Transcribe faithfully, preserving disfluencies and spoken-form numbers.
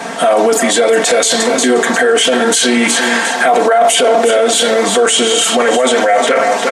uh, with these other tests and do a comparison and see how the wrap cell does versus when it wasn't wrapped up.